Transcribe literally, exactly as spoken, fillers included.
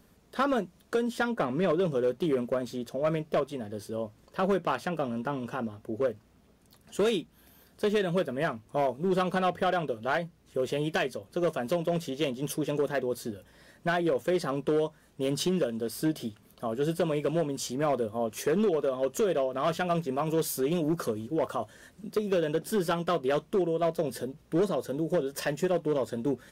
他们跟香港没有任何的地缘关系，从外面调进来的时候，他会把香港人当人看吗？不会。所以这些人会怎么样？哦，路上看到漂亮的，来有钱一带走。这个反送中期间已经出现过太多次了。那也有非常多年轻人的尸体，哦，就是这么一个莫名其妙的哦，全裸的哦，坠楼，然后香港警方说死因无可疑。我靠，这一个人的智商到底要堕落到这种程多少程度，或者是残缺到多少程度，